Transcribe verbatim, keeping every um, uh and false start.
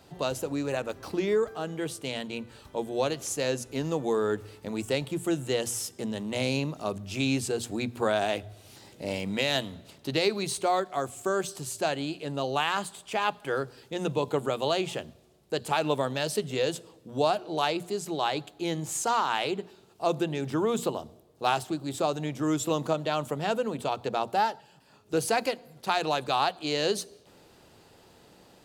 us that we would have a clear understanding of what it says in the Word. And we thank you for this. In the name of Jesus, we pray. Amen. Today we start our first study in the last chapter in the book of Revelation. The title of our message is, What Life is Like Inside of the New Jerusalem. Last week we saw the New Jerusalem come down from heaven. We talked about that. The second title I've got is,